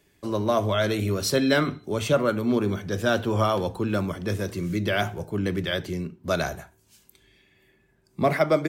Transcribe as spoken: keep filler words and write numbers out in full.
صلى الله عليه وسلم. وشر الأمور محدثاتها وكل محدثة بدعة وكل بدعة ضلالة. مرحبا